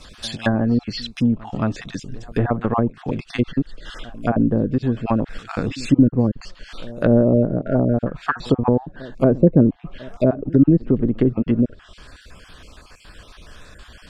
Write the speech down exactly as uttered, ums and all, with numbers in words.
Sudanese people and citizens. They have the right for education, and uh, this is one of uh, human rights. Uh, uh, first of all, uh, secondly, uh, the Ministry of Education did not